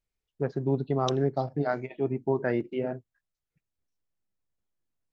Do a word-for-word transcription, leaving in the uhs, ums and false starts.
वैसे दूध के मामले में काफी आगे जो रिपोर्ट आई थी यार।